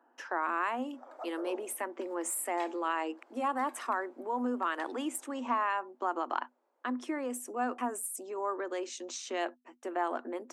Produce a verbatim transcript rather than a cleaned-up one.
try. You know, maybe something was said like, yeah, that's hard. We'll move on. At least we have blah, blah, blah. I'm curious, what has your relationship development